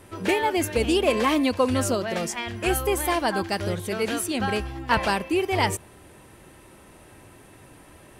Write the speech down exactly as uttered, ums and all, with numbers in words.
Ven a despedir el año con nosotros este sábado catorce de diciembre a partir de las